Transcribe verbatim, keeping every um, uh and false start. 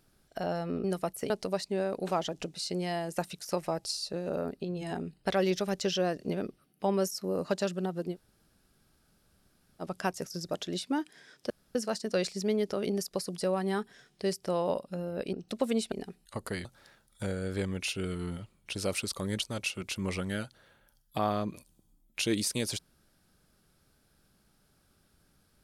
um, innowacyjne, to właśnie uważać, żeby się nie zafiksować y, i nie paraliżować się, że nie wiem, pomysł chociażby nawet nie, na wakacjach coś zobaczyliśmy, to jest właśnie to, jeśli zmienię to inny sposób działania, to jest to, y, to powinniśmy inne. Okej. Okay. Wiemy, czy, czy zawsze jest konieczna, czy, czy może nie. A czy istnieje coś